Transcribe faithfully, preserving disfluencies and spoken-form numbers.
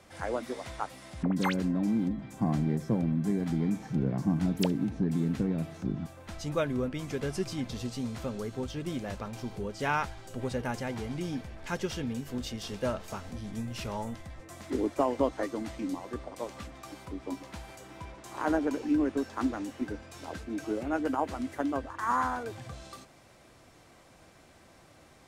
台湾就完蛋。我们的农民哈也受我们这个连指了哈，他就一直连都要指。尽管吕文彬觉得自己只是尽一份微薄之力来帮助国家，不过在大家眼里，他就是名副其实的防疫英雄。我到到台中去嘛，我就跑到台中。啊，那个因为都常常去的老顾客，那个老板看到的啊。